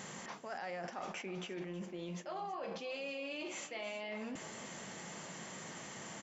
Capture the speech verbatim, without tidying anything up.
What are your top three children's names? Oh, Jay, Sam.